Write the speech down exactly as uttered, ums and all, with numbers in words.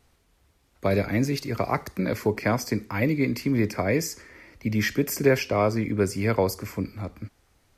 Bei der Einsicht ihrer Akten erfuhr Kerstin einige intime Details, die die Spitzel der Stasi über sie herausgefunden hatten.